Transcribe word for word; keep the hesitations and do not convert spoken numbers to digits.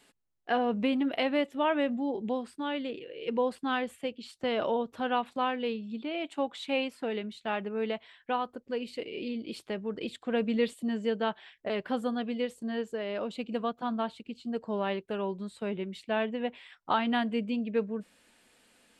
Ee, Benim evet var ve bu Bosna ile e, Bosna Hersek işte o taraflarla ilgili çok şey söylemişlerdi. Böyle rahatlıkla iş, il- işte burada iş kurabilirsiniz ya da e, kazanabilirsiniz. E, o şekilde vatandaşlık için de kolaylıklar olduğunu söylemişlerdi ve aynen dediğin gibi burada